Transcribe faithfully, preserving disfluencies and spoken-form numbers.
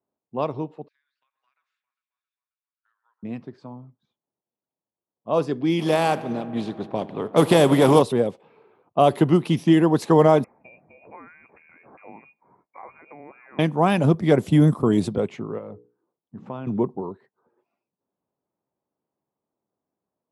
A lot of hopeful, romantic songs. I was we laughed when that music was popular. Okay, we got who else do we have? Uh, Kabuki Theater. What's going on? And Ryan, I hope you got a few inquiries about your uh, your fine woodwork.